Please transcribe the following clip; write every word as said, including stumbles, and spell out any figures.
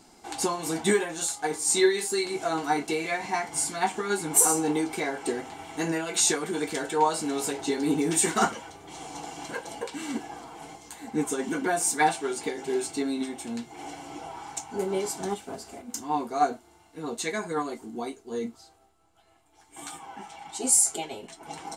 Someone's like, dude, I just, I seriously, um, I data hacked Smash Bros. And found the new character. And they, like, showed who the character was, and it was, like, Jimmy Neutron. It's, like, the best Smash Bros. Character is Jimmy Neutron. The new Smash Bros. Character. Oh, God. Ew, check out her, like, white legs. She's skinny.